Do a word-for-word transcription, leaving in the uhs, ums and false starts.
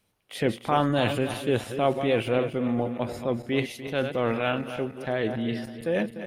Czy pan życzy sobie, żebym mu osobiście doręczył te listy?